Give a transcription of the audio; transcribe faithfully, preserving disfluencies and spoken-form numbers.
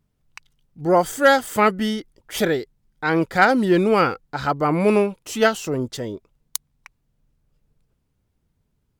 Brɔfrɛ fa bi twere ankaa mmienu a ahabammono tua so nkyɛn.